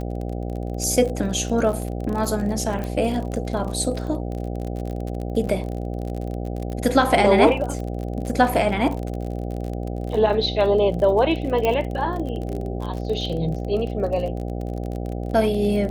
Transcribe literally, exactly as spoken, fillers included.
ست مشهورة معظم الناس عارفاها، بتطلع بصوتها. ايه ده؟ بتطلع في دوري اعلانات؟ بقى. بتطلع في اعلانات؟ لا مش في اعلانات، دوري في المجالات بقى ال- على السوشيال، يعني اسأليني في المجالات. طيب